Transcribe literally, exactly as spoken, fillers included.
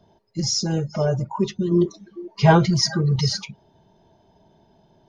is served by the Quitman County School District.